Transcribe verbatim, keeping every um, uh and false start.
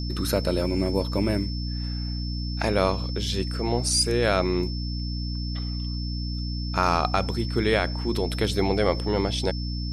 Et tout ça, t'as l'air d'en avoir quand même. Alors, j'ai commencé à, à, à bricoler, à coudre. En tout cas, j'ai demandé ma première machine à